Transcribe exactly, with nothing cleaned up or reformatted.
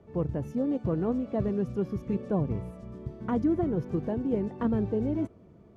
aportación económica de nuestros suscriptores. Ayúdanos tú también a mantener este